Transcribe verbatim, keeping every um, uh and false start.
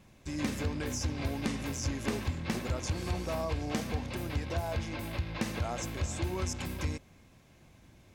Nesse mundo invisível, o Brasil não dá oportunidade para as pessoas que têm